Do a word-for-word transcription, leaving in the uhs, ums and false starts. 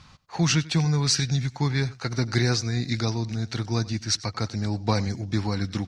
Хуже темного средневековья, когда грязные и голодные троглодиты с покатыми лбами убивали друг